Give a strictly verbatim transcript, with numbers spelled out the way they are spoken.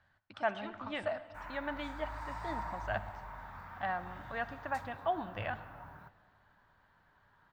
Vilket kul koncept. Ja, men det är ett jättefint koncept. Um, och jag tyckte verkligen om det.